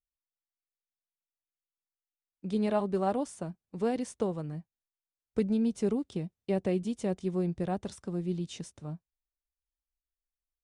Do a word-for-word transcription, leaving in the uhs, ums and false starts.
Генерал Белоросса, вы арестованы. Поднимите руки и отойдите от его императорского величества.